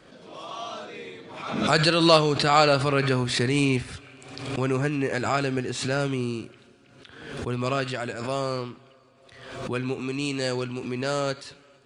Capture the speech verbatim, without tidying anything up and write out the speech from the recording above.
عجل الله تعالى فرجه الشريف، ونهنئ العالم الإسلامي والمراجع العظام والمؤمنين والمؤمنات